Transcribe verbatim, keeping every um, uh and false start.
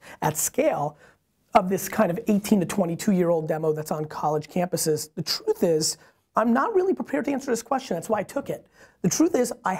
At scale, of this kind of eighteen to twenty-two year old demo that's on college campuses, the truth is, I'm not really prepared to answer this question. That's why I took it. The truth is, I